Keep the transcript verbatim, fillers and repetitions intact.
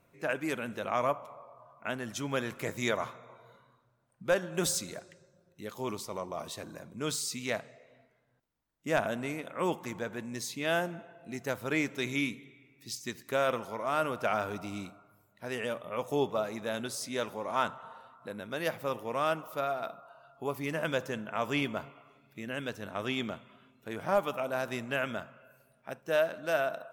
تعبير عند العرب عن الجمل الكثيرة. بل نسي، يقول صلى الله عليه وسلم نسي، يعني عوقب بالنسيان لتفريطه في استذكار القرآن وتعاهده. هذه عقوبة إذا نسي القرآن، لأن من يحفظ القرآن فهو في نعمة عظيمة، في نعمة عظيمة، فيحافظ على هذه النعمة حتى لا